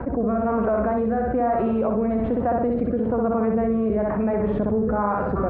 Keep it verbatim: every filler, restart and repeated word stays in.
Uważam, że organizacja i ogólnie wszyscy artyści, którzy są zapowiedzeni, jak najwyższa półka, super.